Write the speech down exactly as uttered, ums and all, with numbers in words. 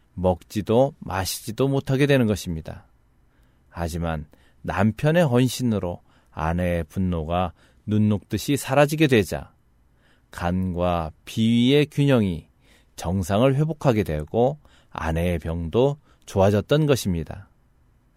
먹지도 마시지도 못하게 되는 것입니다. 하지만 남편의 헌신으로 아내의 분노가 눈 녹듯이 사라지게 되자 간과 비위의 균형이 정상을 회복하게 되고 아내의 병도 좋아졌던 것입니다.